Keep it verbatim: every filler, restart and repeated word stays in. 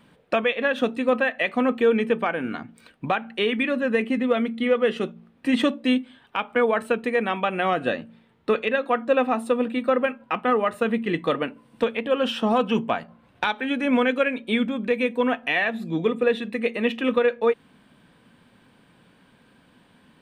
তবে এটা সত্যি কথা এখনও কেউ নিতে পারেন না, বাট এই ভিডিওতে দেখিয়ে দিব আমি কীভাবে সত্যি সত্যি আপনার হোয়াটসঅ্যাপ থেকে নাম্বার নেওয়া যায়। তো এটা করতে হলে ফার্স্ট অফ অল কী করবেন, আপনার হোয়াটসঅ্যাপে ক্লিক করবেন। তো এটা হলো সহজ উপায়। আপনি যদি মনে করেন ইউটিউব দেখে কোনো অ্যাপস গুগল প্লে স্টোর থেকে ইনস্টল করে ওই